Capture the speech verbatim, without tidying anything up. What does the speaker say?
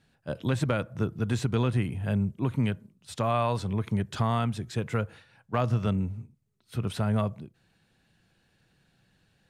uh, less about the, the disability and looking at styles and looking at times, et cetera, rather than sort of saying, oh,